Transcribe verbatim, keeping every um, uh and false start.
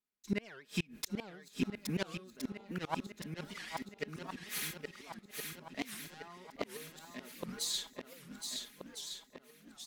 Snare, he snare, he no, no, no, no,